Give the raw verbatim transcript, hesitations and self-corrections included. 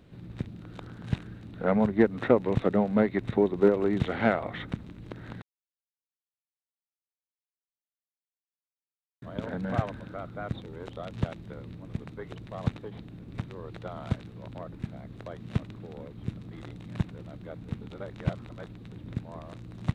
I'm going to get in trouble if I don't make it before the bell leaves the house. My own uh, problem about that, sir, is I've got uh, one of the biggest politicians in Missouri died of a heart attack fighting our cause in a meeting, and then I've got to, did I get out to Memphis tomorrow?